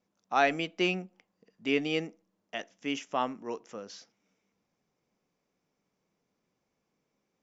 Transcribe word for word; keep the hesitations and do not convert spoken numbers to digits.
I am meeting Deanne at Fish Farm Road first